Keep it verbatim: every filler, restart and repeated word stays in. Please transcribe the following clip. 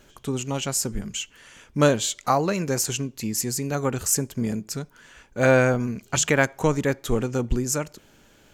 que todos nós já sabemos. Mas, além dessas notícias, ainda agora recentemente, um, acho que era a co-diretora da Blizzard,